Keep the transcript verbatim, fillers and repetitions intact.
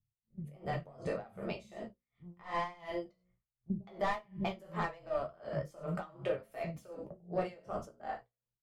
in that positive affirmation. And that ends up having a, a sort of counter effect. So what are your thoughts on that?